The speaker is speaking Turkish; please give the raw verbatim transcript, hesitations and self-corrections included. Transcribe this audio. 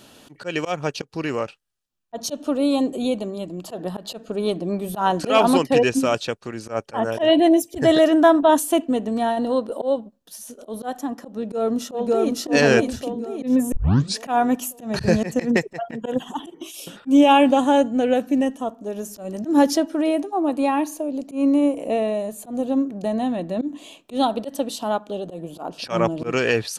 Kali var, haçapuri var. Haçapuri yen- yedim yedim tabii. Haçapuri yedim güzeldir ama Trabzon pidesi Karadeniz, haçapuri zaten ha, yani. Karadeniz pidelerinden bahsetmedim yani o o o zaten kabul görmüş olduğu için hani Evet. pidemizi çıkarmak istemedim yeterince bendeler. Diğer daha rafine tatları söyledim. Haçapuri yedim ama diğer söylediğini e, sanırım denemedim. Güzel bir de tabii şarapları da güzel onların. Şarapları efsane.